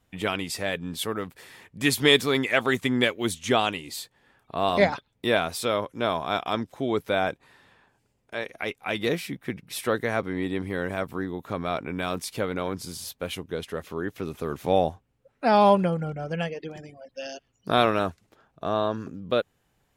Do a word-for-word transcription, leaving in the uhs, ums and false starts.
Johnny's head and sort of dismantling everything that was Johnny's. Um, yeah. Yeah, so, no, I, I'm cool with that. I, I, I guess you could strike a happy medium here and have Regal come out and announce Kevin Owens as a special guest referee for the third fall. Oh, no, no, no. They're not going to do anything like that. I don't know. Um, but